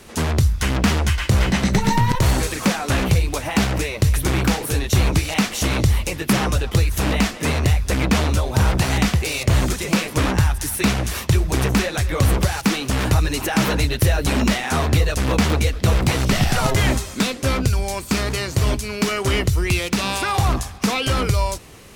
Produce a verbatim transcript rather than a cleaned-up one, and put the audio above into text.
Make them know, say there's nothing where we afraid of. Try your luck,